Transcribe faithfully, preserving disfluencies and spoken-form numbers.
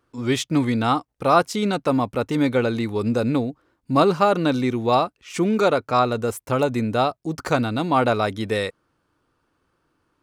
ವಿಷ್ಣುವಿನ ಪ್ರಾಚೀನತಮ ಪ್ರತಿಮೆಗಳಲ್ಲಿ ಒಂದನ್ನು ಮಲ್ಹಾರ್ನಲ್ಲಿರುವ ಶುಂಗರ ಕಾಲದ ಸ್ಥಳದಿಂದ ಉತ್ಖನನ ಮಾಡಲಾಗಿದೆ.